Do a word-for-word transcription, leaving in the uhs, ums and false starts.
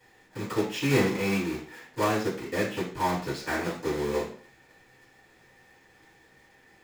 and Colchian eighty lies at the edge of Pontus and of the world.